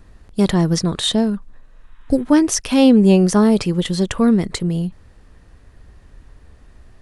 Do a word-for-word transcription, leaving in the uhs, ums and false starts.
Yet I was not so. But whence came the anxiety which was a torment to me?